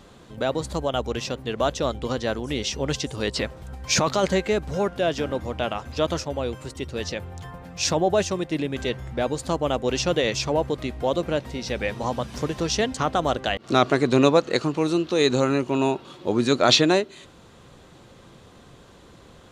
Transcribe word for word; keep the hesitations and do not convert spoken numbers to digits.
ব্যবস্থাপনা পরিষদ নির্বাচন দু হাজার উনিশ অনুষ্ঠিত হয়েছে। সকাল থেকে ভোট দেওয়ার জন্য ভোটাররা যথাসময়ে উপস্থিত হয়েছে। সমবায় সমিতি লিমিটেড ব্যবস্থাপনা পরিষদে সভাপতি পদপ্রার্থী হিসেবে মোহাম্মদ ফরিদ হোসেন ছাতা মার্কায়। না, আপনাকে ধন্যবাদ। এখন পর্যন্ত এই ধরনের কোনো অভিযোগ আসে নাই।